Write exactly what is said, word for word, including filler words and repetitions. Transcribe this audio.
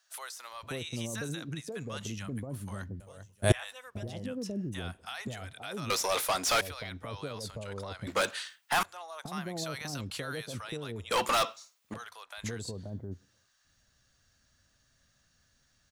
Forcing him up, but he, he says that, but he's been bungee jumping before. Yeah, I've never bungee jumped. Yeah, I enjoyed it. I thought it was a lot of fun, so I feel like I'd probably also enjoy climbing, but haven't done a lot of climbing, so I guess I'm curious, right? Like when you open up Vertical Adventures,